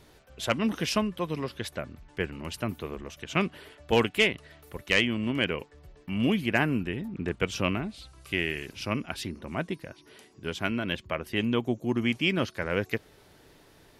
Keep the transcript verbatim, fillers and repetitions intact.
Sabemos que son todos los que están, pero no están todos los que son. ¿Por qué? Porque hay un número muy grande de personas que son asintomáticas. Entonces andan esparciendo cucurbitinos cada vez que